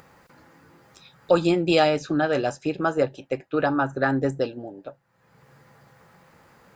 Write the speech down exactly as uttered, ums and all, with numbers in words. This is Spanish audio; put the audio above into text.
Hoy en día es una de las firmas de arquitectura más grandes del mundo.